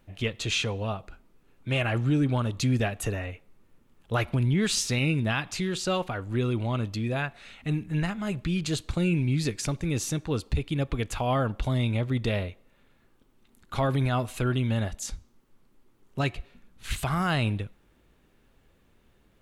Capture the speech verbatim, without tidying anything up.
get to show up. Man, I really want to do that today. Like when you're saying that to yourself, I really want to do that. And, and that might be just playing music, something as simple as picking up a guitar and playing every day, carving out thirty minutes. Like find